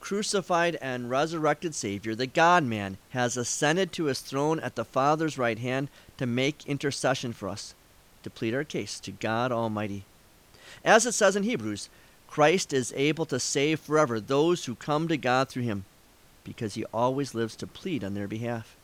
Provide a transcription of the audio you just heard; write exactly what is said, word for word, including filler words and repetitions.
crucified and resurrected Savior, the God-man, has ascended to his throne at the Father's right hand to make intercession for us, to plead our case to God Almighty. As it says in Hebrews, Christ is able to save forever those who come to God through him, because he always lives to plead on their behalf.